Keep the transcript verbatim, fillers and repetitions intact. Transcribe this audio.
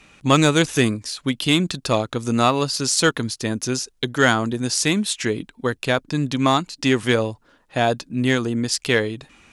Among other things, we came to talk of the Nautilus's circumstances aground in the same strait where Captain Dumont d'Urville had nearly miscarried.